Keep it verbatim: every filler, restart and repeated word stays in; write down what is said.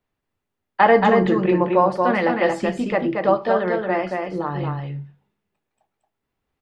Ha raggiunto il primo posto nella classifica di Total Request Live.